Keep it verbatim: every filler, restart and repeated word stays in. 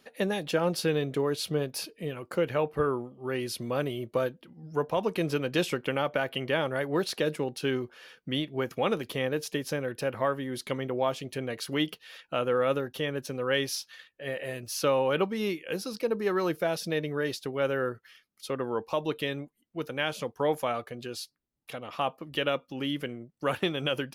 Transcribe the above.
And that Johnson endorsement, you know, could help her raise money, but Republicans in the district are not backing down, right? We're scheduled to meet with one of the candidates, State Senator Ted Harvey, who's coming to Washington next week. Uh, there are other candidates in the race. And, and so it'll be, this is going to be a really fascinating race to whether sort of a Republican with a national profile can just kind of hop, get up, leave, and run in another